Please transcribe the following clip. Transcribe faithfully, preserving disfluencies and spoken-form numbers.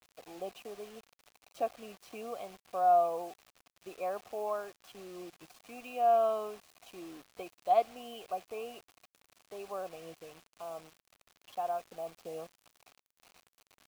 literally took me to and fro the airport, to the studios, to, they fed me, like, they, they were amazing. Um, shout out to them, too.